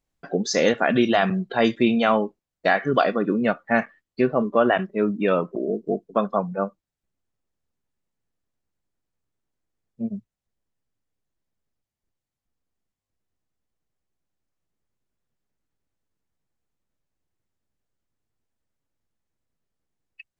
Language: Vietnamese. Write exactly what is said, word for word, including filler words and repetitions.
cũng sẽ phải đi làm thay phiên nhau cả thứ bảy và chủ nhật ha, chứ không có làm theo giờ của của, của văn phòng đâu. Ừ.